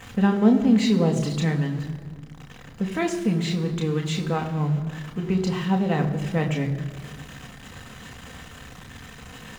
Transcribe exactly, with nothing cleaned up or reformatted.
But on one thing she was determined. The first thing she would do when she got home would be to have it out with Frederick.